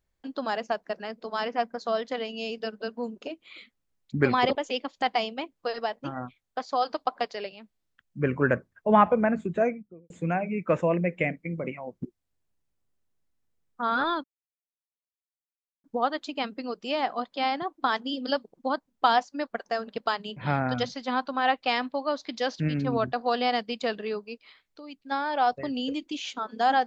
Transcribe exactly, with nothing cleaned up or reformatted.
तुम्हारे साथ करना है, तुम्हारे साथ कसौल चलेंगे इधर उधर घूम के। तुम्हारे बिल्कुल। पास एक हफ्ता टाइम है, कोई बात नहीं। हाँ कसौल तो पक्का चलेंगे। बिल्कुल डन। और वहां पे मैंने सोचा है कि सुना है कि कसौल में कैंपिंग बढ़िया होती है। हाँ बहुत अच्छी कैंपिंग होती है, और क्या है ना, पानी मतलब बहुत पास में पड़ता है उनके पानी। तो हाँ। जैसे जहां तुम्हारा कैंप होगा उसके जस्ट पीछे हम्म। वाटरफॉल या नदी चल रही होगी। तो इतना रात को नींद इतनी शानदार